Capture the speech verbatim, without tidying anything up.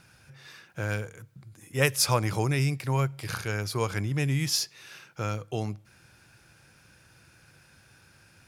Äh, jetzt habe ich ohnehin genug. Ich äh, suche nie Menüs. Äh, und